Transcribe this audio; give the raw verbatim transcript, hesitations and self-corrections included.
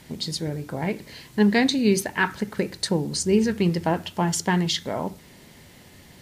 which is really great. And I'm going to use the Appliquick tools. These have been developed by a Spanish girl.